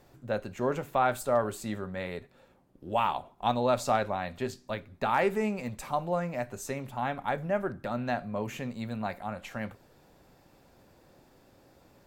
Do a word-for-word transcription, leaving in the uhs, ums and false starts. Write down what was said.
that the Georgia five-star receiver made, wow, on the left sideline, just like diving and tumbling at the same time. I've never done that motion even like on a trampoline.